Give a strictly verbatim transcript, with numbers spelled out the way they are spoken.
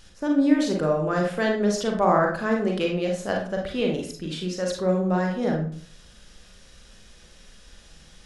Some years ago, my friend Mister Barr kindly gave me a set of the peony species as grown by him.